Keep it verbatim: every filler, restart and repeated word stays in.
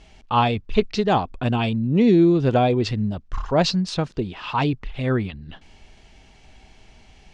I picked it up, and I knew that I was in the presence of the Hyperion.